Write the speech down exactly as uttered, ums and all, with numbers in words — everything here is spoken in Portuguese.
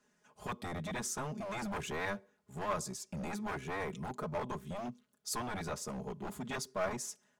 Roteiro e direção, Inês Borgea. Vozes, Inês Borgea e Luca Baldovino. Sonorização, Rodolfo Dias Pais.